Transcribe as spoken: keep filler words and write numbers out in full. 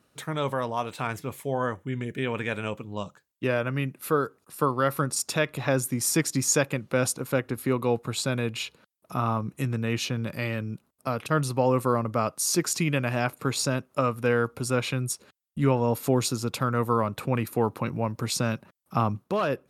turn over a lot of times before we may be able to get an open look. Yeah, and I mean, for for reference, Tech has the sixty-second best effective field goal percentage um, in the nation, and uh, turns the ball over on about sixteen point five percent of their possessions. U L L forces a turnover on twenty-four point one percent. Um, but